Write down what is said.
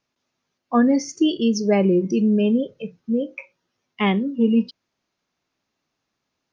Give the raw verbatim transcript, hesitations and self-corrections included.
Honesty is valued in many ethnic and religious